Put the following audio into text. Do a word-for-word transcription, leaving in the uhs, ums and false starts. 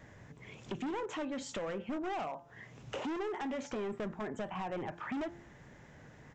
If you don't tell your story, who will? Cannon understands the importance of having a primitive